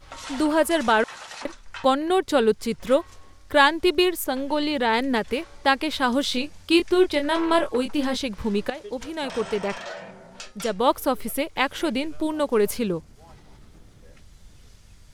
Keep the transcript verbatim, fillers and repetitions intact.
দুহাজার বারো সালের কন্নড় চলচ্চিত্র ক্রান্তিবীর সঙ্গোল্লি রায়ন্নাতে তাঁকে সাহসী কিত্তুর চেনাম্মার ঐতিহাসিক ভূমিকায় অভিনয় করতে দেখা যায়, যা বক্স অফিসে একশো দিন পূর্ণ করেছিল।